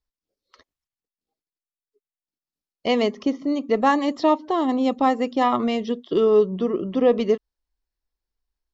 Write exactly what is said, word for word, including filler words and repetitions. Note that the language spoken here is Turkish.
Evet, kesinlikle. Ben etrafta hani yapay zeka mevcut e, dur- durabilir.